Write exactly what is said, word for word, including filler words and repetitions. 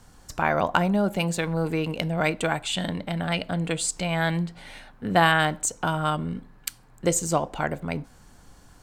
spiral. I know things are moving in the right direction, and I understand that um, this is all part of my